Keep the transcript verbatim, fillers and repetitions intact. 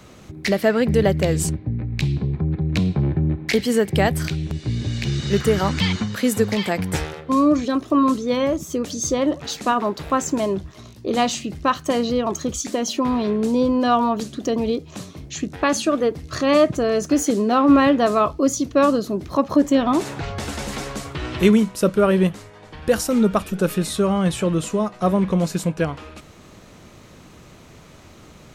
La fabrique de la thèse. Épisode quatre. Le terrain, prise de contact. Bon, je viens de prendre mon billet, c'est officiel, je pars dans trois semaines. Et là, je suis partagée entre excitation et une énorme envie de tout annuler. Je suis pas sûre d'être prête. Est-ce que c'est normal d'avoir aussi peur de son propre terrain ? Eh oui, ça peut arriver. Personne ne part tout à fait serein et sûr de soi avant de commencer son terrain.